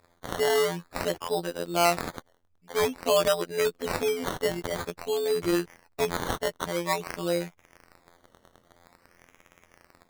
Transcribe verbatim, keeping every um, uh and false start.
Done, I called it at last. I thought I would make the same mistake as the Common do and suspect her rightfully.